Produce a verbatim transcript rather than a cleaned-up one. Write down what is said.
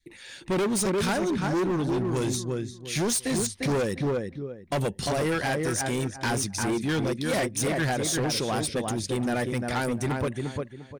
But it was like Kylan literally was, was just as good, good of a player at this game as Xavier. Like, yeah, Xavier had a social aspect to his game that I think Kylan didn't, but